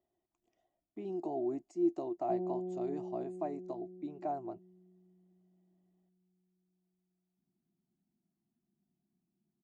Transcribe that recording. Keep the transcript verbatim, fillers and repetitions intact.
邊個會知道大角咀海輝道邊間搵